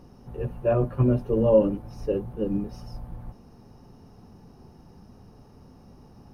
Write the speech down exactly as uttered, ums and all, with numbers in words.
"If thou comest alone," said the Mrs.